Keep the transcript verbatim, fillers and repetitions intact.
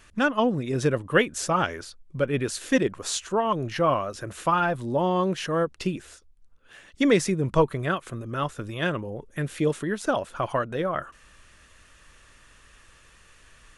Not only is it of great size, but it is fitted with strong jaws and five long, sharp teeth. You may see them poking out from the mouth of the animal and feel for yourself how hard they are.